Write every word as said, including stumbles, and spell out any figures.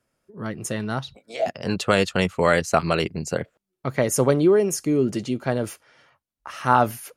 right in saying that? Yeah, in twenty twenty-four I sat my Leaving Cert. Okay, so when you were in school, did you kind of have